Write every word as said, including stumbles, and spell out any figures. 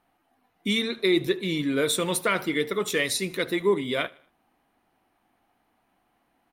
Il ed il sono stati retrocessi in categoria